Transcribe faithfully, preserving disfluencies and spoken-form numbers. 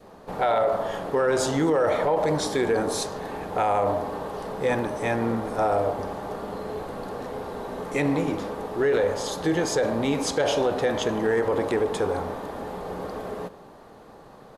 Uh, whereas you are helping students um, in, in, uh, in need, really. Students that need special attention, you're able to give it to them.